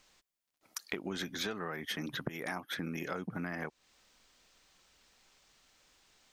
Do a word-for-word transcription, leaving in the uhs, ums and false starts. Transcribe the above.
It was exhilarating to be out in the open air.